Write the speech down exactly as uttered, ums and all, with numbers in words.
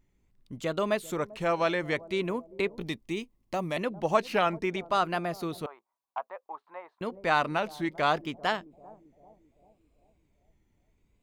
ਜਦੋਂ ਮੈਂ ਸੁਰੱਖਿਆ ਵਾਲੇ ਵਿਅਕਤੀ ਨੂੰ ਟਿਪ ਦਿੱਤੀ ਤਾਂ ਮੈਨੂੰ ਬਹੁਤ ਸ਼ਾਂਤੀ ਦੀ ਭਾਵਨਾ ਮਹਿਸੂਸ ਹੋਈ ਅਤੇ ਉਸਨੇ ਇਸਨੂੰ ਪਿਆਰ ਨਾਲ ਸਵੀਕਾਰ ਕੀਤਾ।